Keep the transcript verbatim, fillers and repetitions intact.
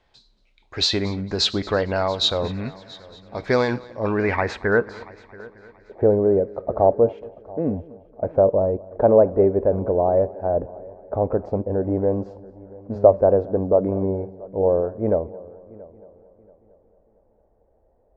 proceeding this week right now, so mm-hmm. I'm feeling on really high spirits, feeling really accomplished. Mm. I felt like, kind of like David and Goliath had conquered some inner demons, mm. stuff that has been bugging me, or, you know,